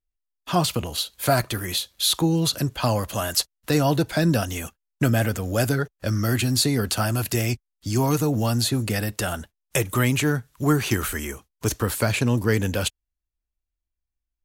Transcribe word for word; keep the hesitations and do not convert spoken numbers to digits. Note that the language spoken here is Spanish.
Hospitals, factories, schools, and power plants, they all depend on you. No matter the weather, emergency, or time of day, you're the ones who get it done. At Grainger, we're here for you with professional-grade industrial